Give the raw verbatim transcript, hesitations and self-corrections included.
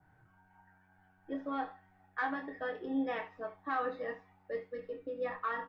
Use for alphabetical index of parishes with Wikipedia articles.